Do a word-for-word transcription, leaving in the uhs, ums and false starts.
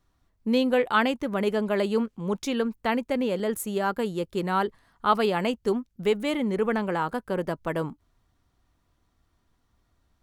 நீங்கள் அனைத்து வணிகங்களையும் முற்றிலும் தனித்தனி எல்எல்சியாக இயக்கினால், அவை அனைத்தும் வெவ்வேறு நிறுவனங்களாகக் கருதப்படும்.